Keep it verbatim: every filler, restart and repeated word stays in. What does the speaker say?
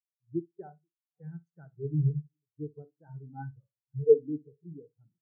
विख्यात काँचका गोली हुन् जो बच्चाहरूमा धेरै लोकप्रिय छन्।